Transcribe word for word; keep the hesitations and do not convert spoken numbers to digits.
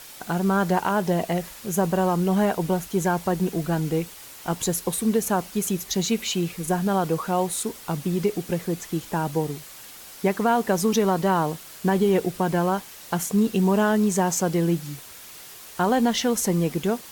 Armáda A D F zabrala mnohé oblasti západní Ugandy a přes osmdesát tisíc přeživších zahnala do chaosu a bídy uprchlických táborů. Jak válka zuřila dál, naděje upadala a s ní i morální zásady lidí. Ale našel se někdo,